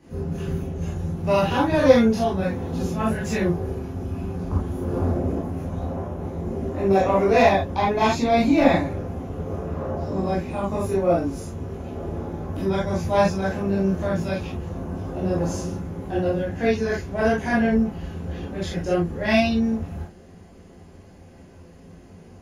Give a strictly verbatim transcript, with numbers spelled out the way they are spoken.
But I'm gonna leave until like just one or two. And like over there, I'm actually right here. So like how close it was. And like those flies that come in first, like another another crazy like weather pattern, which could dump rain.